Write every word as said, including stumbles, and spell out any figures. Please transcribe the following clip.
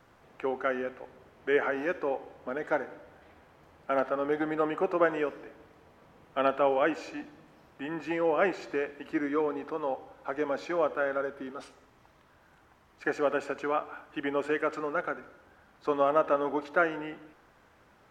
教会へと礼拝へと招かれ、あなたの恵みの御言葉によってあなたを愛し隣人を愛して生きるようにとの励ましを与えられています。しかし私たちは日々の生活の中でそのあなたのご期待に